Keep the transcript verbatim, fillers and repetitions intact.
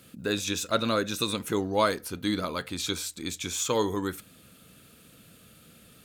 there's just, I don't know, it just doesn't feel right to do that. Like, it's just, it's just so horrific.